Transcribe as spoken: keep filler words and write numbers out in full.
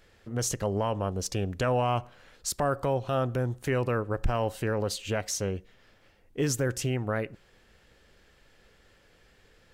Mystic alum on this team. Doa, Sparkle, Hanbin, Fielder, Repel, Fearless, Jexi. Is their team right?